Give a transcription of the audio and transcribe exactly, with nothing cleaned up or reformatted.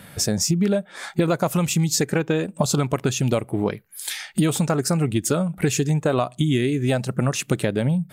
sensibile, iar dacă aflăm și mici secrete, o să le împărtășim doar cu voi. Eu sunt Alexandru Ghiță, președinte la E A, The Entrepreneurship Academy,